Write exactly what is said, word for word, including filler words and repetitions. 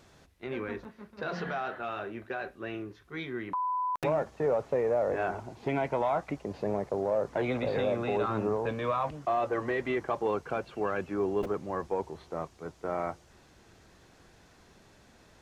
Anyways, tell us about, uh, you've got Lane Screegery. Lark, too, I'll tell you that right yeah. now. Sing like a lark? He can sing like a lark. Are you going to be singing lead on the new album? Uh, there may be a couple of cuts where I do a little bit more vocal stuff, but, uh...